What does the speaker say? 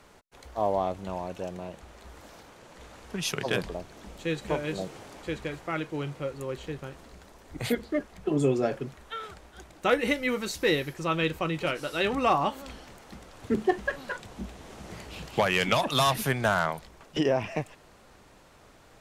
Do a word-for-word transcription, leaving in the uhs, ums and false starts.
Oh, I have no idea, mate. Pretty sure he did. Cheers, Curtis. Probably. Cheers, Curtis. Valuable input as always. Cheers, mate. Door's always open. Don't hit me with a spear because I made a funny joke. That they all laughed. Why, you're not laughing now? Yeah.